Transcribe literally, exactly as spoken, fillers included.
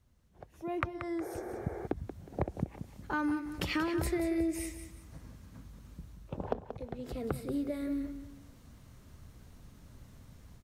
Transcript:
fridges, um, counters, if you can see them.